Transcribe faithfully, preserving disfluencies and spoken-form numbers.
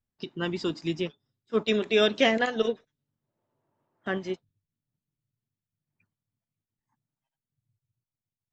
कितना भी सोच लीजिए, छोटी मोटी। और क्या है ना लोग। हाँ जी।